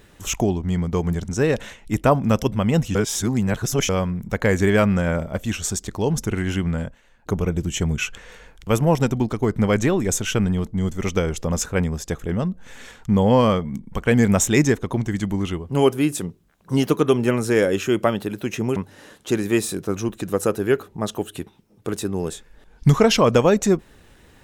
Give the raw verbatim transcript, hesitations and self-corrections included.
в школу мимо дома Нернзея, и там на тот момент сила такая деревянная афиша со стеклом, старорежимная, Кабара летучая мышь. Возможно, это был какой-то новодел, я совершенно не, не утверждаю, что она сохранилась с тех времен, но, по крайней мере, наследие в каком-то виде было живо. Ну вот видите, не только дом Нернзея, а еще и память о летучей мыши через весь этот жуткий двадцатый век московский протянулась. Ну хорошо, а давайте